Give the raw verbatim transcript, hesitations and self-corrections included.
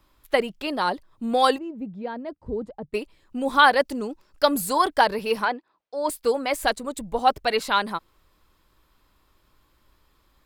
ਤਰੀਕੇ ਨਾਲ ਮੌਲਵੀ ਵਿਗਿਆਨਕ ਖੋਜ ਅਤੇ ਮੁਹਾਰਤ ਨੂੰ ਕਮਜ਼ੋਰ ਕਰ ਰਹੇ ਹਨ, ਉਸ ਤੋਂ ਮੈਂ ਸੱਚਮੁੱਚ ਬਹੁਤ ਪਰੇਸ਼ਾਨ ਹਾਂ।